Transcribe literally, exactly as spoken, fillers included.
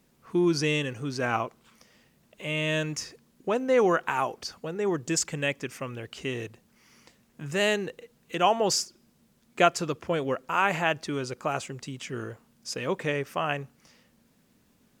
who's in and who's out. And when they were out, when they were disconnected from their kid, then it almost got to the point where I had to, as a classroom teacher, say, okay, fine.